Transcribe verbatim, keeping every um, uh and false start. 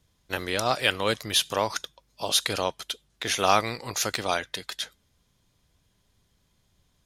In einem Jahr erneut missbraucht, ausgeraubt, geschlagen und vergewaltigt.